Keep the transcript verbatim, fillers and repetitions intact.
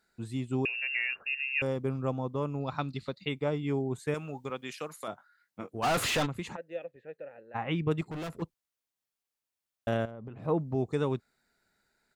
وزيزو بن رمضان وحمدي فتحي جاي وسام وجراديشار ف وقفشه، مفيش حد يعرف يسيطر على اللعيبه دي كلها في أوضة بالحب وكده.